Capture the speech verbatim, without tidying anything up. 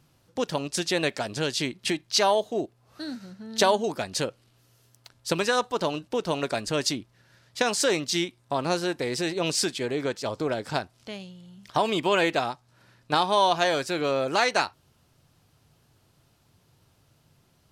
不同之间的感测器去交互，嗯、交互感测。什么叫做不同不同的感测器？像摄影机哦，它是等于是用视觉的一个角度来看，对，毫米波雷达，然后还有这个 LiDAR。